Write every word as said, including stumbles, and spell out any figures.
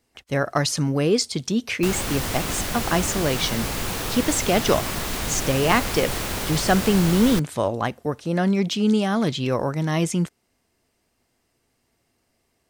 There are some ways to decrease the effects of isolation. Keep a schedule. Stay active. Do something meaningful like working on your genealogy or organizing